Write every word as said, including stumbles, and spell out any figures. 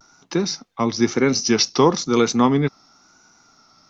als diferents gestors de les nòmines.